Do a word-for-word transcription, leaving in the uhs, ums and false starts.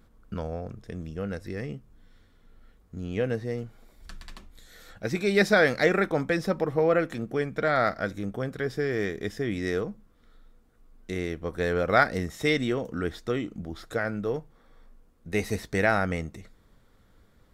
No, ni yo nací ahí. Ni yo nací ahí. Así que ya saben, hay recompensa por favor al que encuentra, al que encuentre ese, ese video. Eh, porque de verdad, en serio, lo estoy buscando desesperadamente.